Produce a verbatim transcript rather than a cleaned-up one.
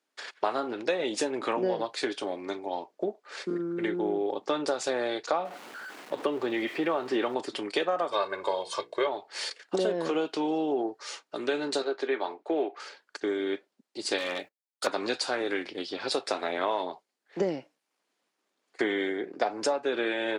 많았는데 이제는 그런 네. 건 확실히 좀 없는 것 같고 음. 그리고 어떤 자세가 어떤 근육이 필요한지 이런 것도 좀 깨달아가는 것 같고요. 사실 네. 그래도 안 되는 자세들이 많고 그 이제 아까 남녀 차이를 얘기하셨잖아요. 네. 그 남자들은